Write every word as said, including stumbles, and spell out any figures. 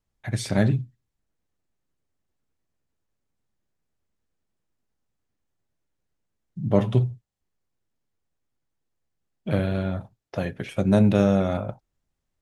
حاجة السنة دي. برضو. آه طيب الفنان ده